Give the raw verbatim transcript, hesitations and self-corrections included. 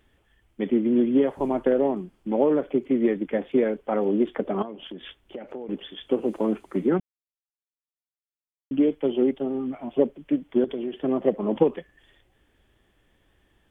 με τη δημιουργία χωματερών, με όλη αυτή τη διαδικασία παραγωγής, κατανάλωσης και απόρριψης τόσο πολλών σκουπιδιών, την ποιότητα ζωής των ανθρώπων. Οπότε,